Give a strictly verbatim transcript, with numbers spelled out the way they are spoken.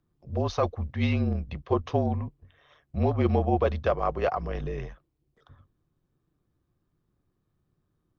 bo sa kutwing di-pothole mo boemo bo ba ditaba bo ya amoheleha.